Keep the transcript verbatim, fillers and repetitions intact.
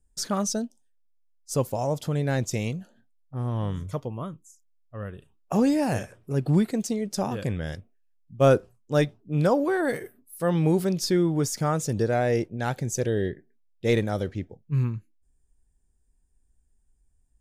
Wisconsin. So fall of twenty nineteen. Um, a couple months already. Oh yeah, like we continued talking, yeah. man. But like nowhere from moving to Wisconsin did I not consider dating other people. Mm-hmm.